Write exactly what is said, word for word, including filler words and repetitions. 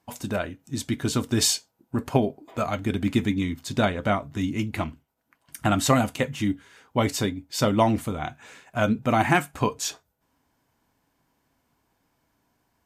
off today is because of this report that I'm going to be giving you today about the income. And I'm sorry I've kept you waiting so long for that. Um, but I have put